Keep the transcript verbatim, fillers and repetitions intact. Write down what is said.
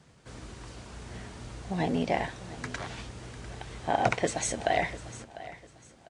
Oh, I need a, a possessive there.